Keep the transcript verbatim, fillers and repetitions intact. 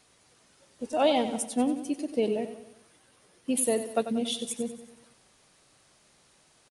"But I am a strong teetotaler," he said pugnaciously.